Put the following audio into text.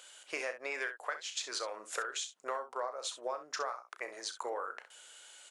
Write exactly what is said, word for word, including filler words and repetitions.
He had neither quenched his own thirst, nor brought us one drop in his gourd.